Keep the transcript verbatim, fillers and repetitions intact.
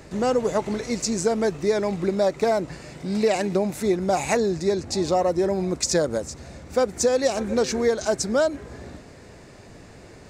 بحكم الالتزامات ديالهم بالمكان اللي عندهم فيه المحل ديال التجاره ديالهم والمكتبات، فبالتالي عندنا شويه الاثمان